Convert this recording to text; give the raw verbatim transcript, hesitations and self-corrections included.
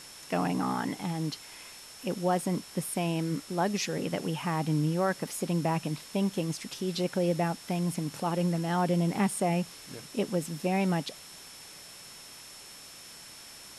going on, and it wasn't the same luxury that we had in New York of sitting back and thinking strategically about things and plotting them out in an essay. Yeah. It was very much